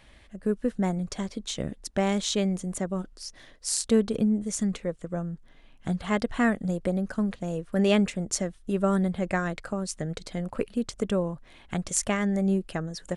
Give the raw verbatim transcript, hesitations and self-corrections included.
A group of men in tattered shirts, bare shins and sabots stood in the centre of the room, and had apparently been in conclave when the entrance of Yvonne and her guide caused them to turn quickly to the door and to scan the newcomers with a